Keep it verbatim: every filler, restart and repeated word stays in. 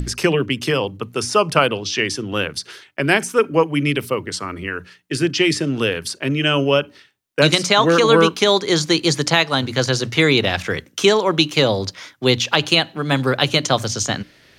Kill or Be Killed, but the subtitle is Jason Lives. And that's the, what we need to focus on here, is that Jason lives. And you know what? That's, you can tell we're, Kill or Be Killed is the is the tagline because there's a period after it. Kill or Be Killed, which I can't remember. I can't tell if it's a sentence.